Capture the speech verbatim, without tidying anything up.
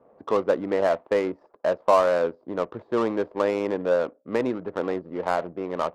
obstacles that you may have faced as far as, you know, pursuing this lane and the many different lanes that you have and being an